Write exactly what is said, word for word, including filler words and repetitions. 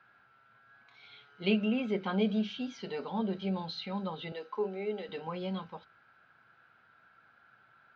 L'église est un édifice de grande dimension dans une commune de moyenne importance.